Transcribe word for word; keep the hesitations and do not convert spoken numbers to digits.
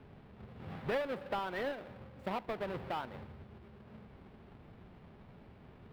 දෙවන ස්ථානය සහ ප්‍රථම ස්ථානය.